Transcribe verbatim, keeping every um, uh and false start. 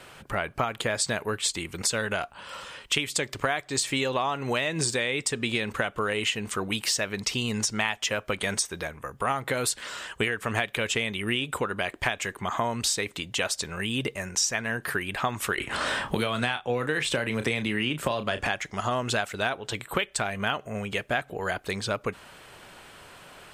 Pride Podcast Network, Steven Serta. Chiefs took the practice field on Wednesday to begin preparation for Week seventeen's matchup against the Denver Broncos. We heard from head coach Andy Reid, quarterback Patrick Mahomes, safety Justin Reid, and center Creed Humphrey. We'll go in that order, starting with Andy Reid, followed by Patrick Mahomes. After that, we'll take a quick timeout. When we get back, we'll wrap things up with